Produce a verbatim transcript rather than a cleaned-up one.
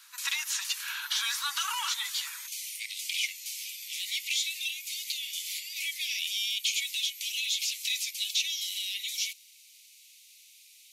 тридцать железнодорожники. Они пришли на работу вовремя и чуть-чуть даже пораньше, в семь тридцать начало, а они уже...